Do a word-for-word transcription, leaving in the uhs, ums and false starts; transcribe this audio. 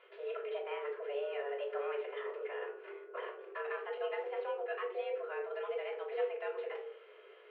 et beaucoup plus de la peine à trouver euh, des dons, et cetera. Donc euh, voilà, un, un statut donc d'association qu'on peut appeler pour, pour demander de l'aide dans plusieurs secteurs. Donc je sais pas